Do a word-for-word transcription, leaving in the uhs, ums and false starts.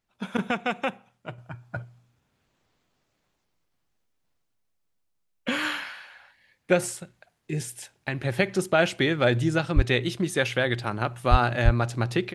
Das ist ein perfektes Beispiel, weil die Sache, mit der ich mich sehr schwer getan habe, war äh, Mathematik.